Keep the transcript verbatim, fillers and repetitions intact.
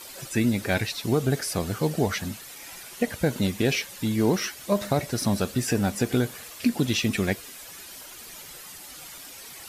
tradycyjnie garść webleksowych ogłoszeń. Jak pewnie wiesz, już otwarte są zapisy na cykl kilkudziesięciu lekcji